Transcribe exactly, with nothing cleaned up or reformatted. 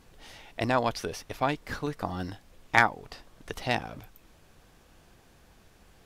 And now watch this. If I click on out, the tab,